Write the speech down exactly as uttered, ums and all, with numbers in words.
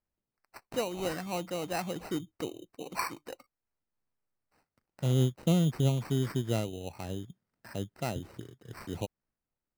就业，然后就再回去读博士的。呃，担任实验室是在我还还在学的时候，